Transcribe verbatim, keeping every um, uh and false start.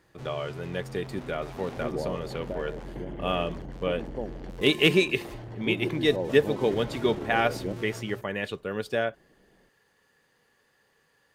dollars, and then next day two thousand, four thousand, so on and so forth. Um, but it, it, I mean, it can get difficult once you go past basically your financial thermostat.